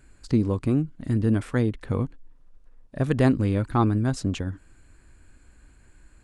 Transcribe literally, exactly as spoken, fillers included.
nasty-looking and in a frayed coat, evidently a common messenger.